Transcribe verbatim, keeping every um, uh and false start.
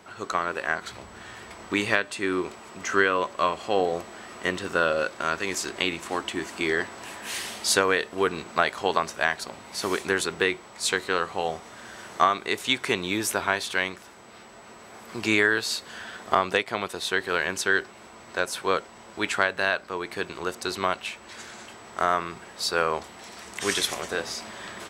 hook onto the axle. We had to drill a hole into the, uh, I think it's an eighty-four tooth gear, so it wouldn't like hold onto the axle. So we, there's a big circular hole. Um, if you can use the high strength gears, um, they come with a circular insert. That's what we tried that, but we couldn't lift as much. Um, so we just went with this.